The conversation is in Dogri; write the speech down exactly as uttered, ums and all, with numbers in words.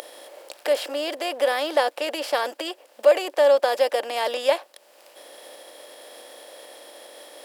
कश्मीर दे ग्राईं इलाके दी शांति बड़ी तरोताजा करने आह्ली ऐ।